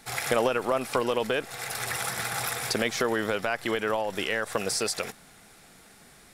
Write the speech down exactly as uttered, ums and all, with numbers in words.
Gonna let it run for a little bit to make sure we've evacuated all of the air from the system.